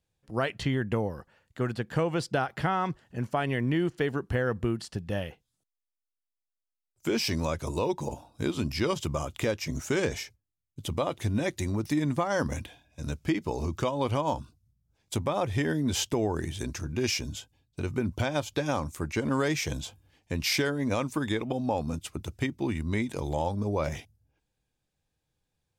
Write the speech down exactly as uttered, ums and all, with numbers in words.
right to your door. Go to tecovas dot com and find your new favorite pair of boots today. Fishing like a local isn't just about catching fish. It's about connecting with the environment and the people who call it home. It's about hearing the stories and traditions that have been passed down for generations and sharing unforgettable moments with the people you meet along the way.